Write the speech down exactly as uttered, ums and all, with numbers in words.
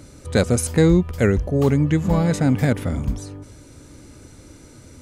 stethoscope, a recording device and headphones.